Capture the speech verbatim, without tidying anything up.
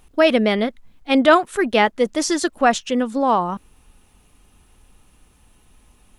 Wait a minute, and don't forget that this is a question of law.